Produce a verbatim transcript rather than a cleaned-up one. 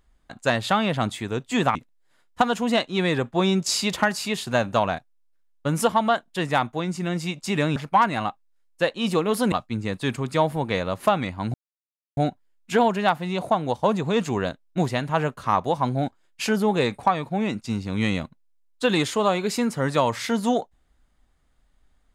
在商业上取得巨大利益。它的出现意味着波音 七叉七 时代的到来。本次航班，这架波音七零七机龄已是八年了，在一九六四年，并且最初交付给了泛美航空。之后，这架飞机换过好几回主人，目前它是卡博航空失租给跨越空运进行运营。这里说到一个新词儿叫失租。